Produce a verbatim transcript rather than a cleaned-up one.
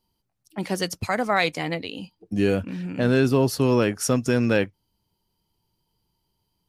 because it's part of our identity. Yeah. Mm-hmm. And there's also like something that